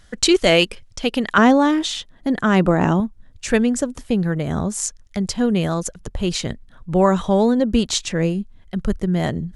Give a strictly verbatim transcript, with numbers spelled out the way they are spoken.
For toothache, take an eyelash, an eyebrow, trimmings of the fingernails, and toenails of the patient. Bore a hole in a beech tree and put them in.